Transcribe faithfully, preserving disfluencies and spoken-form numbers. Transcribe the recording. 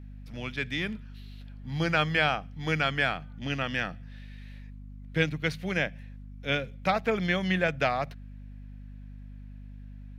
smulge din mâna mea, mâna mea, mâna mea. Pentru că spune, Tatăl meu mi le-a dat